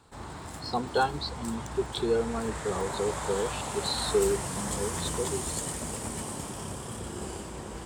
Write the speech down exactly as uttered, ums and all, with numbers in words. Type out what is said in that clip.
Sometimes I need to clear my browser cache to save more storage.